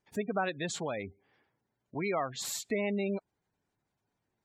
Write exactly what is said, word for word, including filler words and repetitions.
Think about it this way. We are standing